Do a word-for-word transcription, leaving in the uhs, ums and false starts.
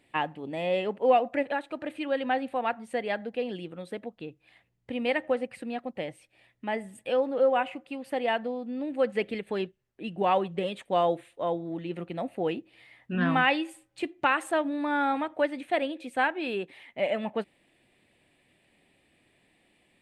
né? Eu, eu, eu pre- eu acho que eu prefiro ele mais em formato de seriado do que em livro, não sei por quê. Primeira coisa que isso me acontece. Mas eu, eu acho que o seriado, não vou dizer que ele foi igual, idêntico ao, ao livro, que não foi, Não. mas te passa uma, uma coisa diferente, sabe? É é uma coisa